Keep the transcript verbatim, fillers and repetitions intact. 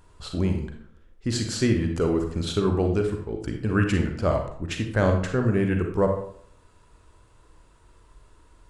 Selene. He succeeded, though with considerable difficulty, in reaching the top, which he found terminated abruptly.